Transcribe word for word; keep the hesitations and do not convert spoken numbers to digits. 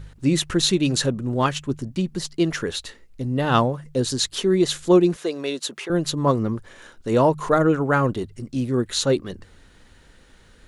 These proceedings had been watched with the deepest interest, and now, as this curious floating thing made its appearance among them, they all crowded around it in eager excitement.